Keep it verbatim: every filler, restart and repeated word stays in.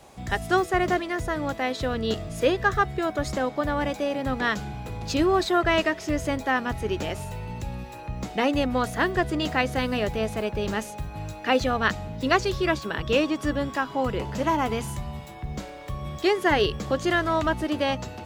活動された皆さんを対象に成果発表として行われているのが中央障害学習センター祭りです。来年もさんがつに開催が予定されています。会場は東広島芸術文化ホールクララです。現在こちらのお祭りで